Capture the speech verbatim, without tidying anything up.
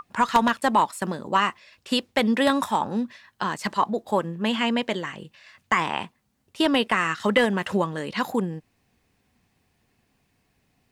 เพราะเขามักจะบอกเสมอว่าทิปเป็นเรื่องของเอ่อเฉพาะบุคคลไม่ให้ไม่เป็นไรแต่ที่อเมริกาเขาเดินมาทวงเลยถ้าคุณ